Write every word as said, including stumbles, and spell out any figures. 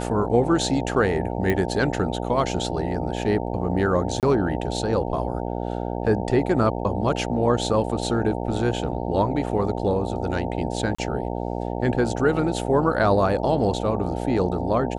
for overseas trade made its entrance cautiously in the shape of a mere auxiliary to sail power, had taken up a much more self-assertive position long before the close of the nineteenth century, and has driven its former ally almost out of the field in large